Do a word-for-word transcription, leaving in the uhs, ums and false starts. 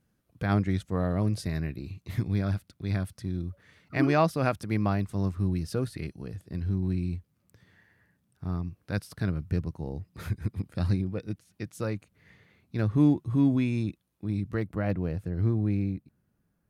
boundaries for our own sanity. we have to, we have to, and we also have to be mindful of who we associate with and who we. Um, that's kind of a biblical value, but it's it's like, you know, who who we we break bread with, or who we